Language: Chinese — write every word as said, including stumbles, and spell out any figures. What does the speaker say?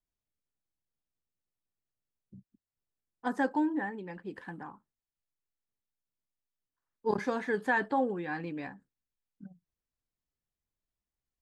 啊，在公园里面可以看到。我说是在动物园里面。